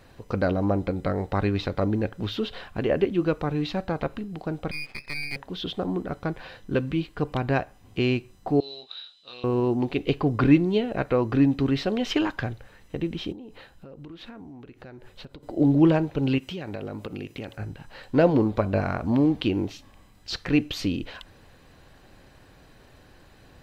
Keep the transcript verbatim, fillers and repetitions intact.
kedalaman tentang pariwisata minat khusus, adik-adik juga pariwisata, tapi bukan pariwisata minat khusus, namun akan lebih kepada eko, uh, mungkin eko greennya atau green tourismnya, silakan. Jadi di sini uh, berusaha memberikan satu keunggulan penelitian dalam penelitian Anda. Namun pada mungkin skripsi